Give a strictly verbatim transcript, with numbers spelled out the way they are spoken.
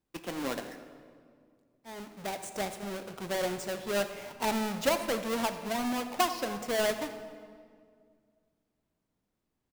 weekend work. And that's definitely a great answer here. Um, Jeffrey, do you have one more question to Erica?